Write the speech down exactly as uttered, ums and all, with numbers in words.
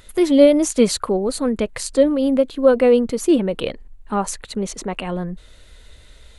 "This learner's discourse on Dexter mean that you are going to see him again?" asked Missus McAllen.